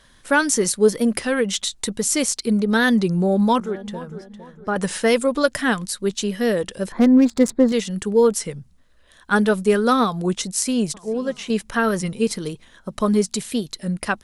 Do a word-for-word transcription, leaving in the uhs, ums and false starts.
Francis was encouraged to persist in demanding more moderate terms by the favourable accounts which he heard of Henry's disposition towards him, and of the alarm which had seized all the chief powers in Italy upon his defeat and capture.